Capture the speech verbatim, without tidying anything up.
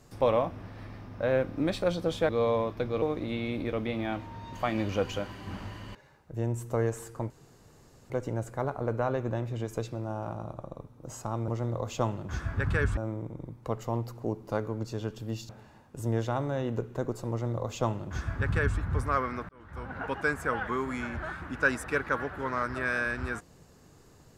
sporo. Myślę, że też jako tego i, i robienia fajnych rzeczy. Więc to jest kompletnie inna skala, ale dalej wydaje mi się, że jesteśmy na samym, możemy osiągnąć. Jak ja już... początku tego, gdzie rzeczywiście zmierzamy i do tego, co możemy osiągnąć. Jak ja już ich poznałem, no to, to potencjał był i, i ta iskierka wokół, ona nie, nie